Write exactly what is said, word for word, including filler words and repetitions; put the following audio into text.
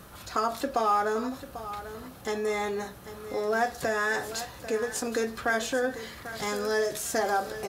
top to bottom, and then let that, give it some good pressure, and let it set up